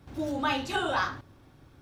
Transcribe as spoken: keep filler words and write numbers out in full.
กูไม่เชื่อ